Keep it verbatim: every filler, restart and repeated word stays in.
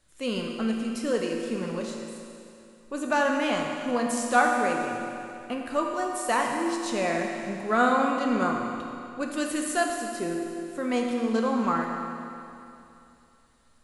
theme on the futility of human wishes, was about a man who went stark raving, and Copeland sat in his chair and groaned and moaned, which was his substitute for making little Mark